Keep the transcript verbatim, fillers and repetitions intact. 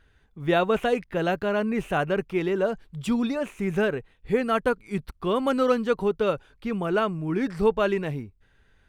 व्यावसायिक कलाकारांनी सादर केलेलं ज्युलियस सीझर हे नाटक इतकं मनोरंजक होतं की मला मुळीच झोप आली नाही.